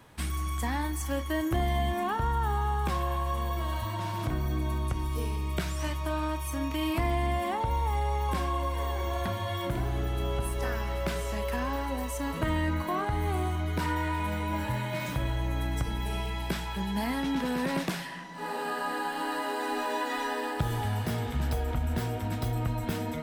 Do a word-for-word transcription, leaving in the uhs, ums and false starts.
Dance with the mirror. Her thoughts in the air. Stars, the colors of their quiet night. Remember it.